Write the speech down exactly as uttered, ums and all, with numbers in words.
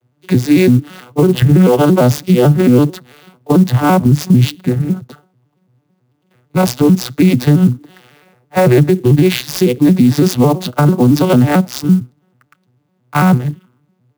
gesehen und hören, was er hört, und haben's nicht gehört. Lasst uns beten. Herr, wir bitten dich, segne dieses Wort an unseren Herzen. Amen.